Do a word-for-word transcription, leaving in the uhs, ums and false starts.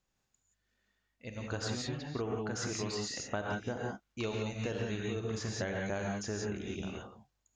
En ocasiones provoca cirrosis hepática y aumenta el riesgo de presentar cáncer de hígado.